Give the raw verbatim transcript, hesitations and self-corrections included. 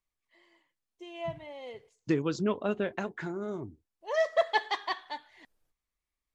Damn it. There was no other outcome.